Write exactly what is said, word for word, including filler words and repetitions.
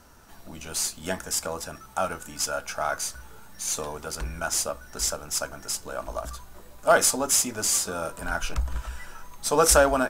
we just yank the skeleton out of these uh, tracks so it doesn't mess up the seven segment display on the left. Alright, so let's see this uh, in action. So let's say I want